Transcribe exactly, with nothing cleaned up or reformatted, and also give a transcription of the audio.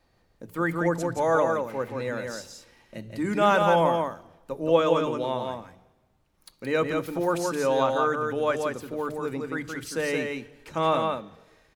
and three quarts of barley for a denarius, and do not harm the oil and the wine. When he opened the fourth seal, I heard the voice of the fourth living creature say, Come.